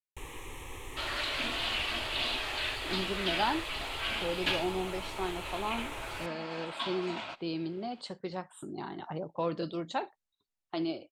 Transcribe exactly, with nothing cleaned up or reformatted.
indirmeden böyle bir on on beş tane falan e, senin deyiminle çakacaksın yani. Ayak orada duracak. Hani